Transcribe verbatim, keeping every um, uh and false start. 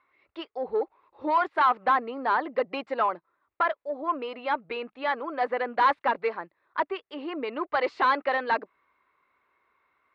ਕਿ ਉਹ ਹੋਰ ਸਾਵਧਾਨੀ ਨਾਲ ਗੱਡੀ ਚਲਾਉਣ, ਪਰ ਉਹ ਮੇਰੀਆਂ ਬੇਨਤੀਆਂ ਨੂੰ ਨਜ਼ਰਅੰਦਾਜ਼ ਕਰਦੇ ਹਨ ਅਤੇ ਇਹ ਮੈਨੂੰ ਪਰੇਸ਼ਾਨ ਕਰਨ ਲੱਗ